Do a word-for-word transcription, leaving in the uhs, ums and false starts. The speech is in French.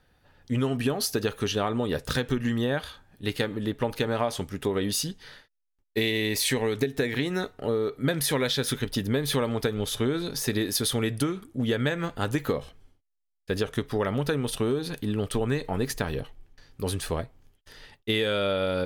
une ambiance, c'est-à-dire que généralement il y a très peu de lumière, les, cam- les plans de caméra sont plutôt réussis, et sur le Delta Green, euh, même sur la chasse aux cryptides, même sur la montagne monstrueuse, c'est les, ce sont les deux où il y a même un décor. C'est-à-dire que pour la montagne monstrueuse, ils l'ont tourné en extérieur, dans une forêt. Et, euh,